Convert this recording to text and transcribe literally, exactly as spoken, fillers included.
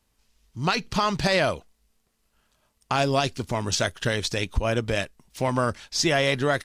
Mike Pompeo. I like the former Secretary of State quite a bit. Former C I A Director